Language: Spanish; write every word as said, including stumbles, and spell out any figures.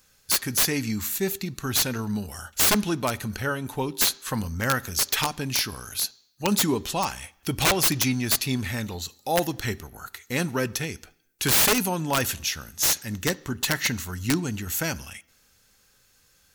could save you fifty percent or more simply by comparing quotes from America's top insurers. Once you apply, the Policy Genius team handles all the paperwork and red tape to save on life insurance and get protection for you and your family.